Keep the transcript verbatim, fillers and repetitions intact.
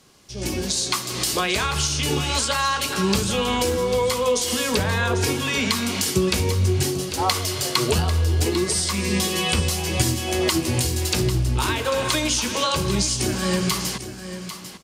My options are decreasing mostly rapidly. Well, we'll see. I don't think she bluffed this time.